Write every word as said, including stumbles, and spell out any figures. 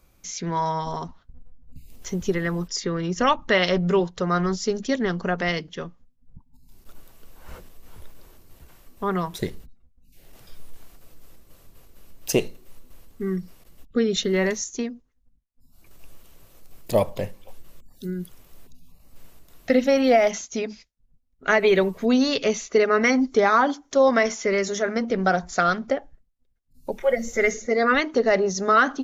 sentire le emozioni. Troppe è brutto, ma non sentirne è ancora peggio. O no? Sì, sì, Mm. Quindi sceglieresti? troppe. Mm. Preferiresti avere un Q I estremamente alto ma essere socialmente imbarazzante? Oppure essere estremamente carismatico